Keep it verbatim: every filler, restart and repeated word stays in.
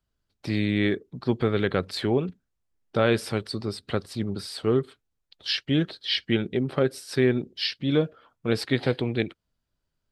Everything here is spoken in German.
Die Gruppe Relegation, da ist halt so, dass Platz sieben bis zwölf spielt. Die spielen ebenfalls zehn Spiele und es geht halt um den